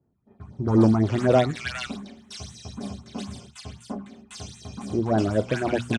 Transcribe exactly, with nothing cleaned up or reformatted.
volumen general. Y bueno, ya tenemos un